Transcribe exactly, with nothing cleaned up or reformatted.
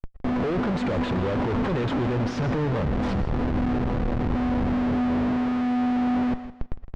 All construction work will finish within several months.